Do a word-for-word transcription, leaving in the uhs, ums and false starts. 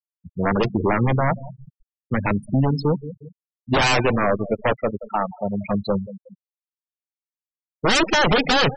Wir waren richtig lange da, man kann viel und so. Ja, genau, also das war gerade das Abend, war dann schon so. Okay, hey, geil.